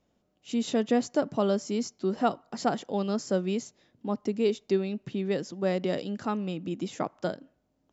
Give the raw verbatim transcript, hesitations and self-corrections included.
she suggested policies to help such owners service mortgage during periods where their income may be disrupted